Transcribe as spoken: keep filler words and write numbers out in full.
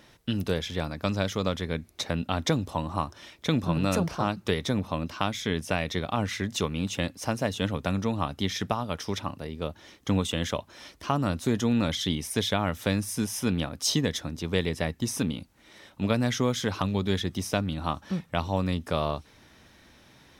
嗯，对，是这样的。刚才说到这个陈啊郑鹏哈，郑鹏呢，他对郑鹏他是在这个二十九名选参赛选手当中哈，第十八个出场的一个中国选手。他呢最终呢是以四十二分四四秒七的成绩位列在第四名。我们刚才说是韩国队是第三名哈，嗯、然后那个。